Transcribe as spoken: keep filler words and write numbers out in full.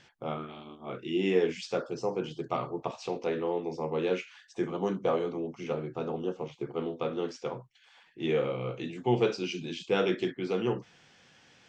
Euh, et juste après ça, en fait, j'étais pas reparti en Thaïlande dans un voyage. C'était vraiment une période où en plus j'arrivais pas à dormir, enfin j'étais vraiment pas bien, et cetera. Et, euh, et du coup, en fait, j'étais j'étais avec quelques amis.